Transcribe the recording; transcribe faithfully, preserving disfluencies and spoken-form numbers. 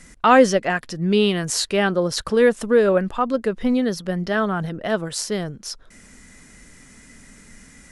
Isaac acted mean and scandalous clear through, and public opinion has been down on him ever since.